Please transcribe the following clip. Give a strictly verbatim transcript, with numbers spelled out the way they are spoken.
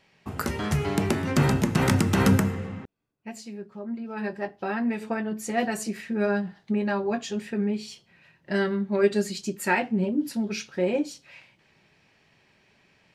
Herzlich willkommen, lieber Herr Gatban. Wir freuen uns sehr, dass Sie für MENA Watch und für mich ähm, heute sich die Zeit nehmen zum Gespräch.